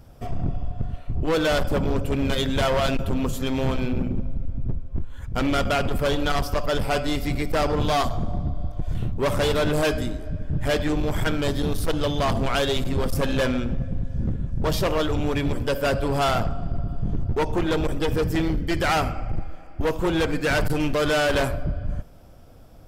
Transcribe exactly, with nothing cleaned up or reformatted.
ولا تموتن إلا وأنتم مسلمون. أما بعد، فإن أصدق الحديث كتاب الله، وخير الهدي هدي محمد صلى الله عليه وسلم، وشر الأمور محدثاتها، وكل محدثة بدعة، وكل بدعة ضلالة.